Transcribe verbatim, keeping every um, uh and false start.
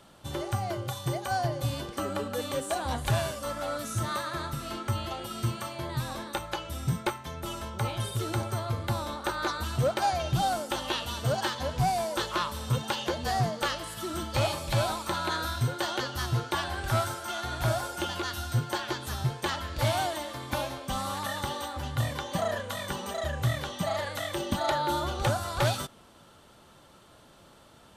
Iku bisa berusaha pikiran wes cukup mau aku wes cukup